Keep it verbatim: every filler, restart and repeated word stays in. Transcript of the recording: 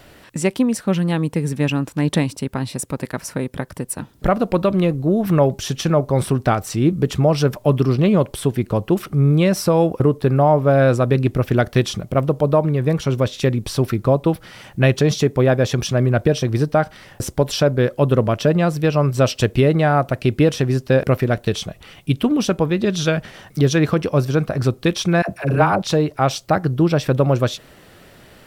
Z jakimi schorzeniami tych zwierząt najczęściej pan się spotyka w swojej praktyce? Prawdopodobnie główną przyczyną konsultacji, być może w odróżnieniu od psów i kotów, nie są rutynowe zabiegi profilaktyczne. Prawdopodobnie większość właścicieli psów i kotów najczęściej pojawia się przynajmniej na pierwszych wizytach z potrzeby odrobaczenia zwierząt, zaszczepienia, takiej pierwszej wizyty profilaktycznej. I tu muszę powiedzieć, że jeżeli chodzi o zwierzęta egzotyczne, raczej aż tak duża świadomość właścicieli